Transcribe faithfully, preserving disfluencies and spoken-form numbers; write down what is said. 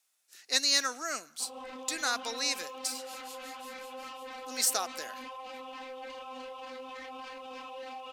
in the inner rooms. Do not believe it. Let me stop there.